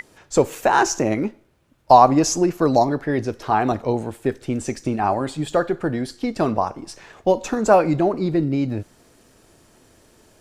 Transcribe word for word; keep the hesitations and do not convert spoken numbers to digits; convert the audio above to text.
So fasting, obviously for longer periods of time, like over fifteen, sixteen hours, you start to produce ketone bodies. Well, it turns out you don't even need